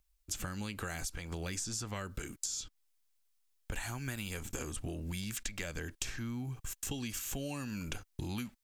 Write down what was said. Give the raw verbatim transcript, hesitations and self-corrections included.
firmly grasping the laces of our boots. But how many of those will weave together two fully formed loops